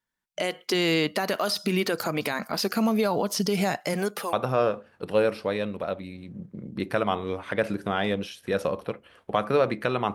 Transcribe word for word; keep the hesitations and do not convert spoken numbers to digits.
at øh, der er det også billigt at komme i gang. Og så kommer vi over til det her andet punkt. بعدها اتغير شويه انه بقى بي... بيتكلم عن الحاجات الاجتماعيه مش سياسه اكتر وبعد كده بقى بيتكلم عن